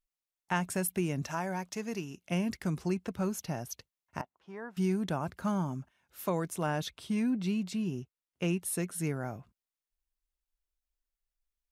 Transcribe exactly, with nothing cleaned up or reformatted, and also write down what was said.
Access the entire activity and complete the post-test at peerview.com forward slash QGG860.